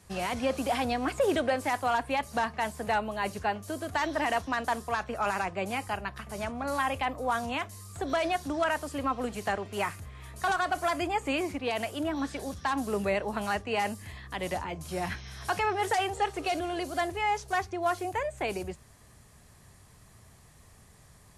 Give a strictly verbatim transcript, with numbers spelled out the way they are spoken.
Ya, dia tidak hanya masih hidup dan sehat walafiat, bahkan sedang mengajukan tuntutan terhadap mantan pelatih olahraganya karena katanya melarikan uangnya sebanyak dua ratus lima puluh juta rupiah. Kalau kata pelatihnya sih, Riana ini yang masih utang belum bayar uang latihan. Ada-ada aja. Oke pemirsa Insert, sekian dulu liputan V O S Plus di Washington. Saya Debbie.